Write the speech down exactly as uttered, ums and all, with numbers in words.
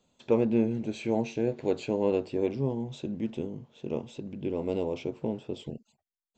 Ça permet de, de surenchérir pour être sûr euh, d'attirer le joueur, hein. C'est le but, euh, c'est leur- c'est le but de leur manœuvre à chaque fois, hein, de toute façon.